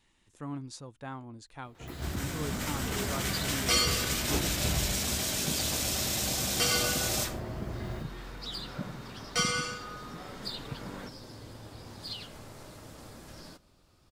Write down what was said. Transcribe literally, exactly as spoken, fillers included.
Throwing himself down on his couch, he enjoyed